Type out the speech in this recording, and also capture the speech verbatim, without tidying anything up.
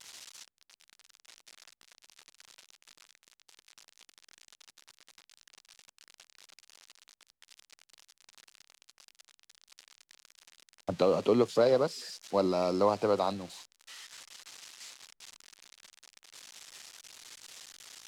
انت هتقول له كفايه بس ولا اللي هو هتبعد عنه؟